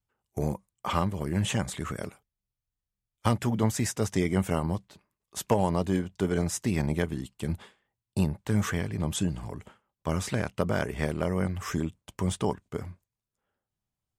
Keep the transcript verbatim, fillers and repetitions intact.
Och han var ju en känslig själ. Han tog de sista stegen framåt, spanade ut över den steniga viken, inte en själ inom synhåll, bara släta berghällar och en skylt på en stolpe.